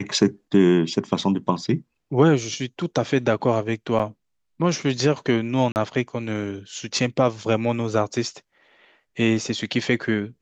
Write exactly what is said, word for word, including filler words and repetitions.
avec cette, euh, cette façon de penser? Ouais, je suis tout à fait d'accord avec toi. Moi, je veux dire que nous, en Afrique, on ne soutient pas vraiment nos artistes et c'est ce qui fait que